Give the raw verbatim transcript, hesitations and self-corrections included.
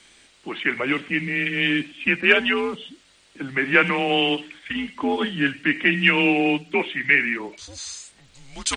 Pues si el mayor tiene siete años, el mediano cinco y el pequeño dos y medio. Uf, mucho